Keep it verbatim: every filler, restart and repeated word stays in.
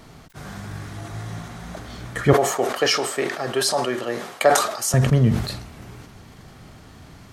Cuire au four préchauffé à deux cents degrés quatre à cinq minutes.